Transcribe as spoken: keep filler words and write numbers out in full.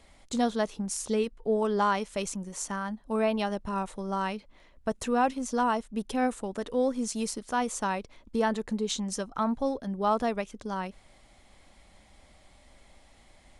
Do not let him sleep or lie facing the sun or any other powerful light, but throughout his life be careful that all his use of thy sight be under conditions of ample and well-directed light.